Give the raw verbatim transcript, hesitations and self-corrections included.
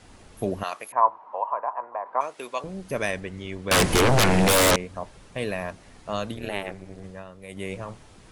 phù hợp hay không. Ủa hồi đó anh bà có tư vấn cho bà về nhiều về kiểu ngành nghề học hay là uh, đi làm uh, nghề gì không?